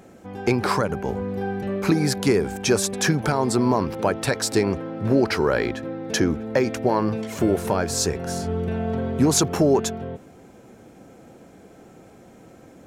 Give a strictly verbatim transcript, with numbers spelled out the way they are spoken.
Incredible. Please give just two pounds a month by texting WaterAid to eight one four five six. Your support